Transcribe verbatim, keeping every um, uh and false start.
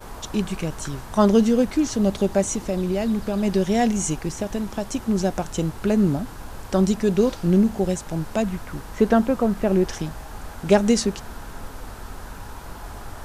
éducative. Prendre du recul sur notre passé familial nous permet de réaliser que certaines pratiques nous appartiennent pleinement, tandis que d'autres ne nous correspondent pas du tout. C'est un peu comme faire le tri. Garder ce qui